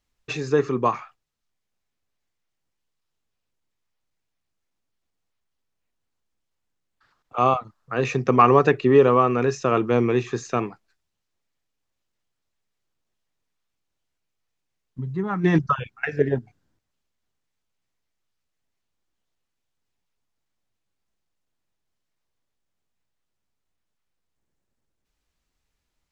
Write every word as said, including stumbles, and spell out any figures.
ماشي ازاي في البحر؟ اه معلش، انت معلوماتك كبيرة بقى، انا لسه غلبان ماليش في السمك. بتجيبها منين طيب؟ عايز اجيبها.